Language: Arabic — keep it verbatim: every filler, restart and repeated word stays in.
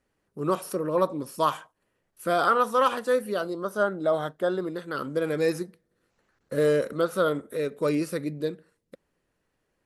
ونحصر الغلط من الصح. فانا صراحه شايف يعني مثلا لو هتكلم ان احنا عندنا نماذج آه، مثلا آه، كويسه جدا